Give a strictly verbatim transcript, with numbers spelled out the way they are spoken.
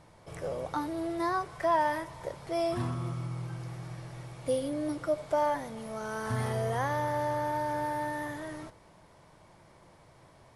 Ikaw ang nakatabi, di makapaniwala.